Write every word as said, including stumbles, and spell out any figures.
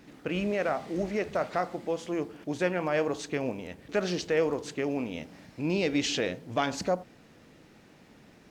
primjera uvjeta kako posluju u zemljama Europske unije. Tržište Europske unije nije više vanjska